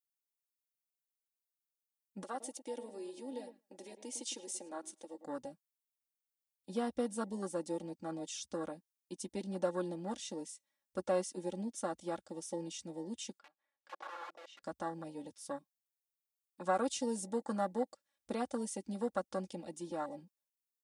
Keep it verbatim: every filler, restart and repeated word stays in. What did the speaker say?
двадцать первого июля две тысячи восемнадцатого года. Я опять забыла задернуть на ночь шторы, и теперь недовольно морщилась, пытаясь увернуться от яркого солнечного лучика, который щекотал мое лицо. Ворочалась сбоку на бок, пряталась от него под тонким одеялом.